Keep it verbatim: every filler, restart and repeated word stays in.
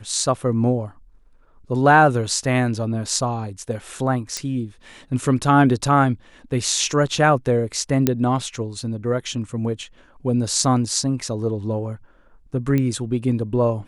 suffer more. The lather stands on their sides, their flanks heave, and from time to time they stretch out their extended nostrils in the direction from which, when the sun sinks a little lower, the breeze will begin to blow.